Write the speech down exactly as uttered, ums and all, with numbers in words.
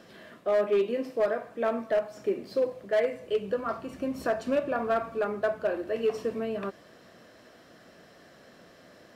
Radiance for a plum tub skin. So guys एकदम आपकी skin सच में प्लम प्लम टप कर देता है। ये सिर्फ मैं यहाँ